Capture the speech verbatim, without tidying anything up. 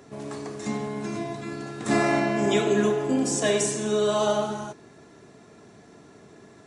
Những lúc say sưa